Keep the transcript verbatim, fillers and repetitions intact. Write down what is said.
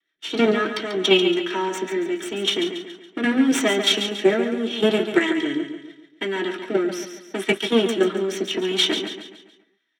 She did not tell Jane the cause of her vexation, but only said she thoroughly hated Brandon, and that, of course, was the key to the whole situation.